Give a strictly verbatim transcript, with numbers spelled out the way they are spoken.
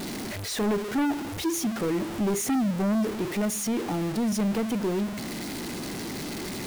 Sur le plan piscicole, les cinq Bondes est classé en deuxième catégorie.